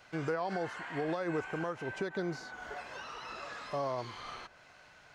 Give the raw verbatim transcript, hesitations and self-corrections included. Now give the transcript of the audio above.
They almost will lay with commercial chickens. Um,